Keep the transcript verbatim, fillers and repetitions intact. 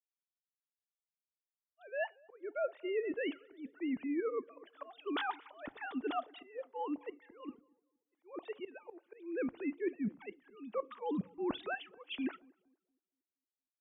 Please go to patreon dot com forward slash watching.